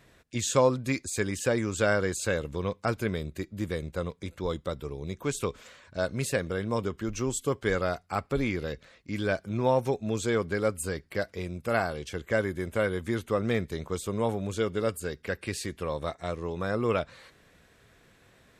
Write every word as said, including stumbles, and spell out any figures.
I soldi, se li sai usare, servono, altrimenti diventano i tuoi padroni. Questo eh, mi sembra il modo più giusto per aprire il nuovo Museo della Zecca e entrare, cercare di entrare virtualmente in questo nuovo Museo della Zecca che si trova a Roma. E allora